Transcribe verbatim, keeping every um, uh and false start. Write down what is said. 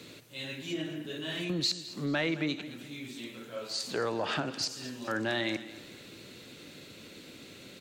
And again, the names may be confusing because there are a lot of similar names.